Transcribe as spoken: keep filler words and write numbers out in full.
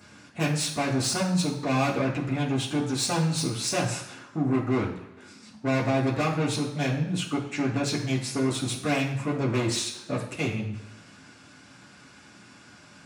Hence, by the sons of God are to be understood the sons of Seth who were good, while by the daughters of men, Scripture designates those who sprang from the race of Cain.